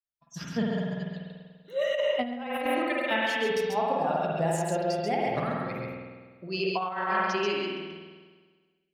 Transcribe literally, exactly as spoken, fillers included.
And I think we're going to actually talk about a best of today, aren't we? We are indeed.